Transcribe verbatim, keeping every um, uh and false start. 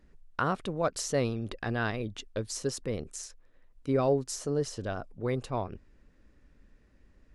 After what seemed an age of suspense, the old solicitor went on.